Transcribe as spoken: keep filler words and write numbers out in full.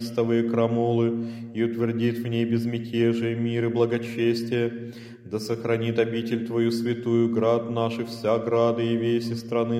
неистовые крамолы, и утвердит в ней безмятежие, мир и благочестие. Да сохранит обитель Твою святую, град наши, вся грады и веси страны